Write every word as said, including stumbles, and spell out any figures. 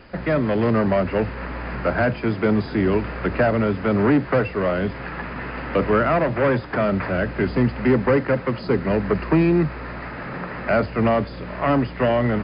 Back in the lunar module, the hatch has been sealed, the cabin has been repressurized, but we're out of voice contact. There seems to be a breakup of signal between astronauts Armstrong and